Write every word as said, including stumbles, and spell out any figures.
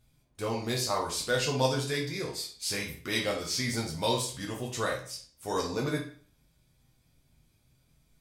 Don't miss our special Mother's Day deals. Save big on the season's most beautiful trends. For a limited...